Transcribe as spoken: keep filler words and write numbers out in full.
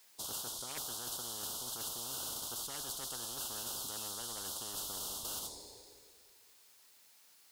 Questa qua presenta le puntazioni. The site is totally different than a regular case.